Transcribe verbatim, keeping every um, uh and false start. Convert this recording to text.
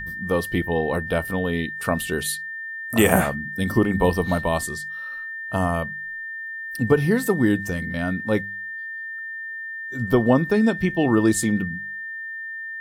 those people are definitely Trumpsters. Yeah. Um, including both of my bosses. Uh, but here's the weird thing, man. Like, the one thing that people really seem to